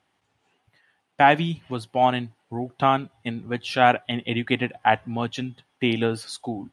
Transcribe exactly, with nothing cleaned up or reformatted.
Pavey was born in Wroughton in Wiltshire and educated at Merchant Taylors' School.